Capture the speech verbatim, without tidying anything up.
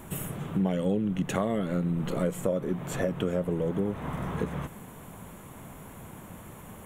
my own guitar, and I thought it had to have a logo. It